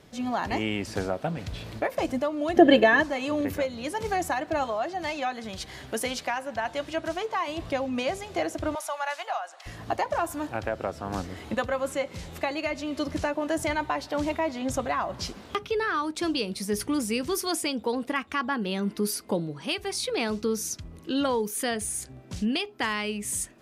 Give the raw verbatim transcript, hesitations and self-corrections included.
lá, né? Isso, exatamente. Perfeito, então muito obrigada e um Obrigado. feliz aniversário para a loja, né? E olha, gente, você de casa dá tempo de aproveitar, hein? Porque é o mês inteiro essa promoção maravilhosa. Até a próxima. Até a próxima, Amanda. Então, para você ficar ligadinho em tudo que está acontecendo, a parte tem um recadinho sobre a Alt. Aqui na Alt Ambientes Exclusivos você encontra acabamentos como revestimentos, louças, metais,